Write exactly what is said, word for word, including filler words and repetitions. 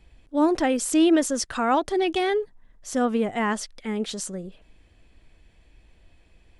"Won't I see Missus Carleton again?" Sylvia asked anxiously.